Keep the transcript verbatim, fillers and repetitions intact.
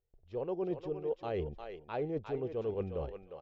জনগণের জন্য আইন, আইনের জন্য জনগণ নয়।